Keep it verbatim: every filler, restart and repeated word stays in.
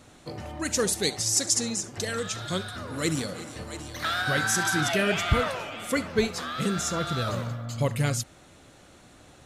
Retrospect sixties Garage Punk Radio. Great sixties Garage Punk, freak beat and psychedelia. Podcast